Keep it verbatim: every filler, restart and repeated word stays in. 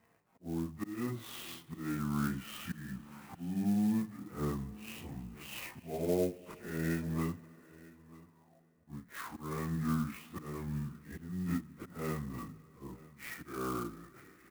For this they receive food and some small payment, which renders them independent of charity.